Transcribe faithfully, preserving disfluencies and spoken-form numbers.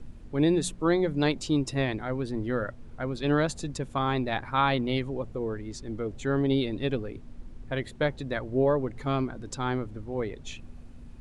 When in the spring of nineteen ten I was in Europe, I was interested to find that high naval authorities in both Germany and Italy had expected that war would come at the time of the voyage.